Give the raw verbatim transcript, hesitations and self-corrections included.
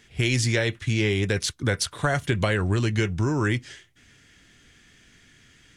hazy I P A that's that's crafted by a really good brewery.